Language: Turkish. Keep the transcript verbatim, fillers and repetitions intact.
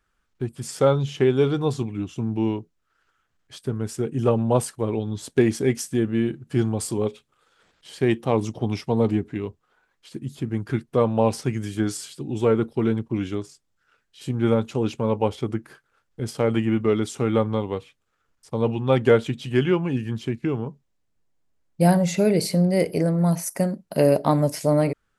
Peki sen şeyleri nasıl buluyorsun? Bu işte mesela Elon Musk var. Onun SpaceX diye bir firması var. Şey tarzı konuşmalar yapıyor. İşte iki bin kırkta Mars'a gideceğiz. İşte uzayda koloni kuracağız. Şimdiden çalışmana başladık. Vesaire gibi böyle söylemler var. Sana bunlar gerçekçi geliyor mu? İlgini çekiyor mu? Yani şöyle, şimdi Elon Musk'ın e, anlatılana göre